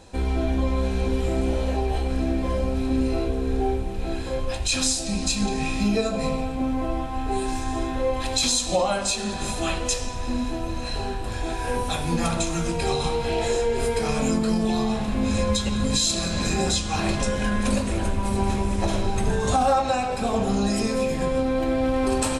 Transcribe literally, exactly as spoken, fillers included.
I just need you to hear me. I just want you to fight. I'm not really gone. You've gotta go on to listen this right. I'm not gonna leave you.